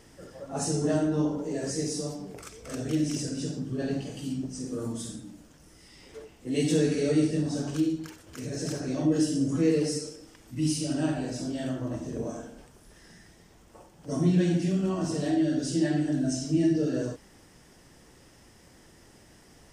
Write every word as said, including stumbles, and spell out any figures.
asegurando el acceso a los bienes y servicios culturales que aquí se producen. El hecho de que hoy estemos aquí es gracias a que hombres y mujeres visionarias soñaron con este lugar. dos mil veintiuno es el año de los cien años del nacimiento de la